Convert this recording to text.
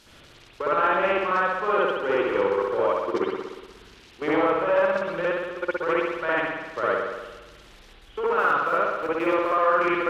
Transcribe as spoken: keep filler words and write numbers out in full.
when I made my first radio report to you. We were then amidst the great bank crisis. Soon after, with the authority of the